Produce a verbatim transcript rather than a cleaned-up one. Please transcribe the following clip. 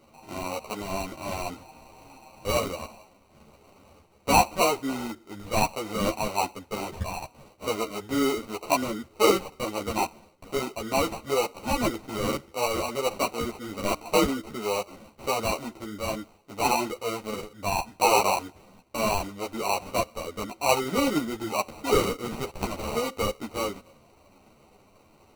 um, um, uh, that part is exactly the I want to finish off. So that the view is the common first, so we're going to do a nice little common to this, uh, a little separation that are common to this, so that we can then round over that bottom, um, with the art sectors. And I really, really, that's clear, is just in a purpose, because